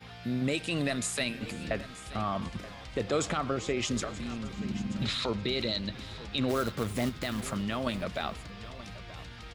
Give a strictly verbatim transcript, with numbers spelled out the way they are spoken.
making them think that um, that those conversations are being forbidden in order to prevent them from knowing about them.